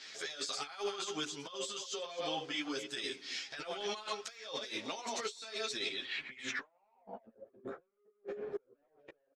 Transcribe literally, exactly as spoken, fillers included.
As I was with Moses, so I will be with thee, and I will not fail thee, nor forsake thee. Be strong.